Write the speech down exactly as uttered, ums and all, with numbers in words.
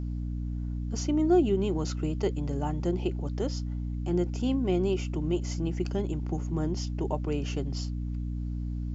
A similar unit was created in the London headquarters, and the team managed to make significant improvements to operations.